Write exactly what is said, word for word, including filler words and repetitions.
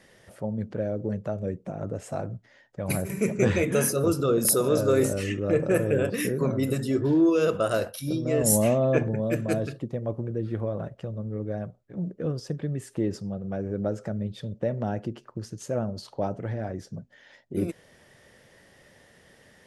Fome pra aguentar a noitada, sabe? Tem um resto. Então somos dois, somos dois. É, exatamente. Comida de rua, barraquinhas. Não, amo, amo. Acho que tem uma comida de rua lá, que é o nome do lugar. Eu, eu sempre me esqueço, mano, mas é basicamente um temaki que custa, sei lá, uns quatro reais, mano.